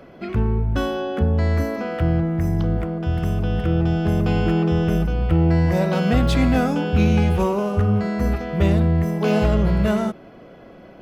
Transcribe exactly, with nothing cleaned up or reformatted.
Well, I meant you no evil, meant well enough.